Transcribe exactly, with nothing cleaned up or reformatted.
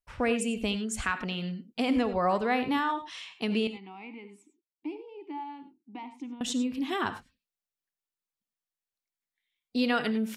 crazy things happening in the world right now, and being annoyed is maybe the best emotion you can have. You know, and